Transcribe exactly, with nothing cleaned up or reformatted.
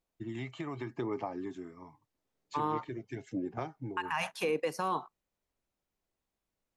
일 킬로미터 될 때마다 알려줘요. 지금 아. 일 킬로미터 뛰었습니다. 뭐. 아, 나이키 앱에서?